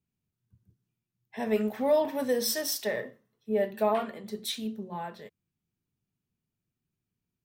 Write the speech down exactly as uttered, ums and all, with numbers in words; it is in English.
Having quarrelled with his sister, he had gone into cheap lodgings.